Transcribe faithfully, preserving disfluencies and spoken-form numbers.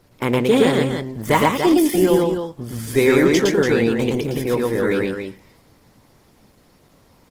And again, that can feel very triggering and it can feel very